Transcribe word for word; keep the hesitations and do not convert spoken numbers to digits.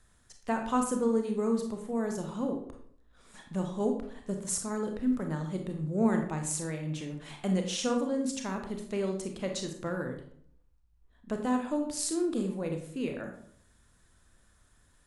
That possibility rose before as a hope. The hope that the Scarlet Pimpernel had been warned by Sir Andrew and that Chauvelin's trap had failed to catch his bird. But that hope soon gave way to fear.